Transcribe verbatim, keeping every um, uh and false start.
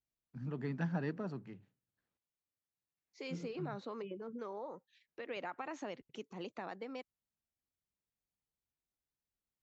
¿Lo que necesitas arepas o qué? Sí, sí, más o menos, no, pero era para saber qué tal estabas de